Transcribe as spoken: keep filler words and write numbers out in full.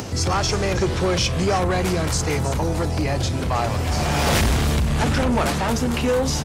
Slasher Man could push the already unstable over the edge into violence. I've drawn, what, a thousand kills?